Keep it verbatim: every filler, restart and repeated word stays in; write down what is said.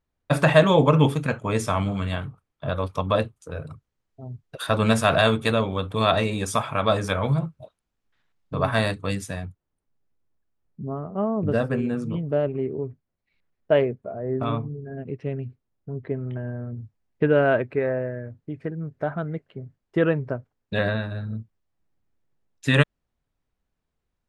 افتح حلوه وبرضه فكره كويسه عموما يعني. آه، لو اتطبقت، آه، آه. خدوا الناس على القهوه كده وودوها اي صحراء بقى يزرعوها، تبقى مم. حاجه كويسه يعني. ما اه ده بس بالنسبه. مين بقى اللي يقول؟ طيب اه. عايزين آه، ايه تاني؟ ممكن آه، كده ك... في فيلم بتاع احمد مكي، طير انت. آه،